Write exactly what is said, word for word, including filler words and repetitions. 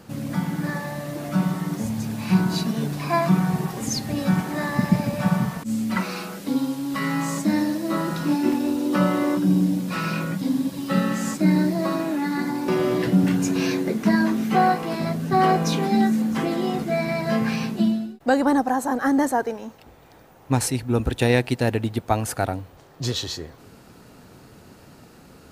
Bagaimana perasaan Anda saat ini? Masih belum percaya kita ada di Jepang sekarang.